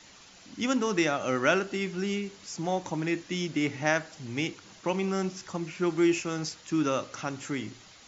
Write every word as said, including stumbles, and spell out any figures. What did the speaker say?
Even though they are a relatively small community, they have made prominent contributions to the country.